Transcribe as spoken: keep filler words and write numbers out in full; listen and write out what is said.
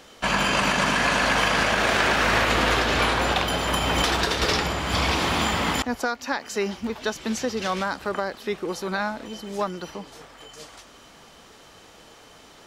That's our taxi. We've just been sitting on that for about three quarters of an hour. It was wonderful.